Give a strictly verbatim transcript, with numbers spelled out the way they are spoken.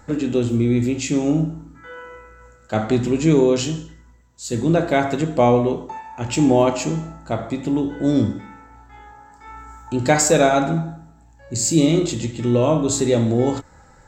de dois mil e vinte e um, capítulo de hoje, segunda carta de Paulo a Timóteo, capítulo um. Encarcerado e ciente de que logo seria morto,